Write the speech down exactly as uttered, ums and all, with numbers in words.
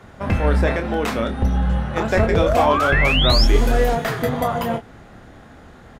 For second motion, and technical foul on, on Brownlee.